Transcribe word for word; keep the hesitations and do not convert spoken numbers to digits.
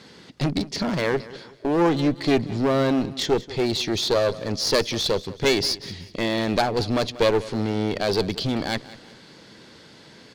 and be tired, or you could run to a pace yourself and set yourself a pace. And that was much better for me as I became active.